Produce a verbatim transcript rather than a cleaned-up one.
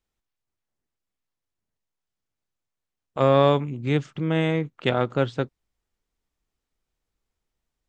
Gift में क्या कर सकते।